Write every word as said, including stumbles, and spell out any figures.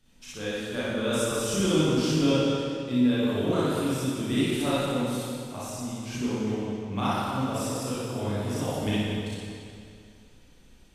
Stellt fest, dass das Schülerinnen und Schüler in der Corona-Krise bewegt hat und was die Schülerunion macht und was das für Corona-Krise auch mitnimmt.